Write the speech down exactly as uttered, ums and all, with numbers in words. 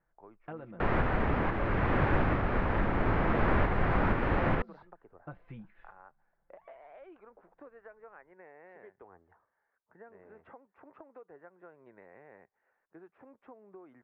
Element. 한 바퀴 돌아. A thief. 아, 에이, 그럼 국토대장정 아니네. 십 일 동안요. 그냥 네. 그 청, 충청도 대장정이네. 그래서 충청도 일